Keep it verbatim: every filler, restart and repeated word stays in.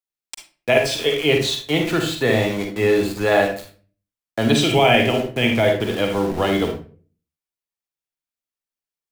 That's, it's interesting is that, and this is why I don't think I could ever write a